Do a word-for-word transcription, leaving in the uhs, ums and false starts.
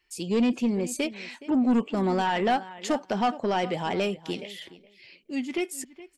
yönetilmesi bu gruplamalarla çok daha kolay bir hale gelir. Ücret